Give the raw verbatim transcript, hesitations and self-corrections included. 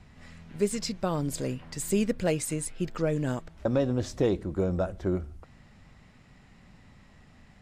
Visited Barnsley to see the places he'd grown up. I made a mistake of going back to